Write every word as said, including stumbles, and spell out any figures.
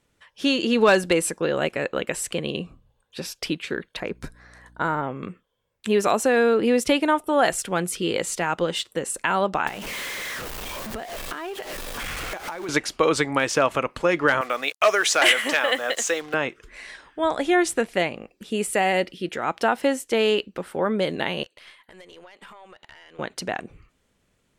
He he was basically like a like a skinny, just teacher type. Um, he was also he was taken off the list once he established this alibi. But I I was exposing myself at a playground on the other side of town that same night. Well, here's the thing. He said he dropped off his date before midnight, and then he went home and went to bed.